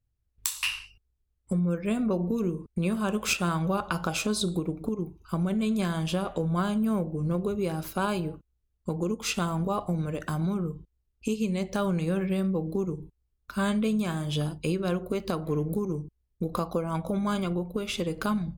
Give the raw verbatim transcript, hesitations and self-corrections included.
Omu rurembo guru niyo harikushangwa akashozi guruguru hamwe n'enyanja. Omwanya ogu n'ogw'ebyafaayo ogurikushangwa omuri Amuru haihi n'etawuni y'orurembo guru, kandi enyanja ei barikweta guruguru gukakora nk'omwanya gw'okwesherekamu